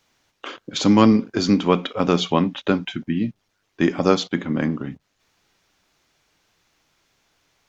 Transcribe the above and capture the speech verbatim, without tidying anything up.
If someone isn't what others want them to be, the others become angry.